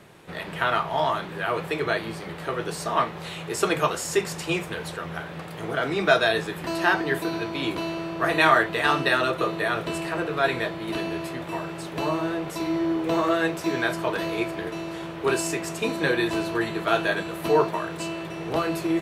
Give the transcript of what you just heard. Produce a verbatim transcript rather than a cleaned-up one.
and kind of on that I would think about using to cover the song is something called a sixteenth note strum pattern. And what I mean by that is if you're tapping your foot to the beat, right now our down, down, up, up, down is kind of dividing that beat into two parts. One, two, one, two, and that's called an eighth note. What a sixteenth note is is where you divide that into four parts. One, two,